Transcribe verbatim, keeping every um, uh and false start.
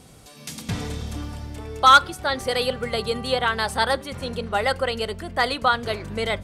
பாகிஸ்தான் சிறையில் உள்ள இந்தியரான சரப்ஜித் சிங்கின் வழக்குரைஞருக்கு தலிபான்கள் மிரட்டல்.